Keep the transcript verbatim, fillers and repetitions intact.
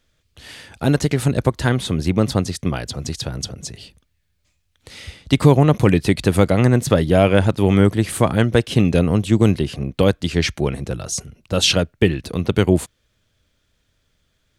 Ein Artikel von Epoch Times vom siebenundzwanzigsten Mai zweitausendzweiundzwanzig. Die Corona-Politik der vergangenen zwei Jahre hat womöglich vor allem bei Kindern und Jugendlichen deutliche Spuren hinterlassen. Das schreibt Bild unter Beruf.